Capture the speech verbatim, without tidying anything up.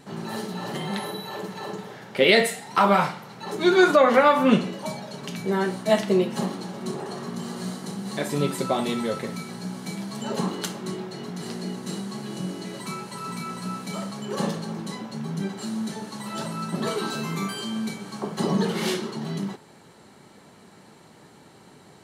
Okay, jetzt, aber wir müssen es doch schaffen. Nein, erst die nächste. Erst die nächste Bahn nehmen wir, okay.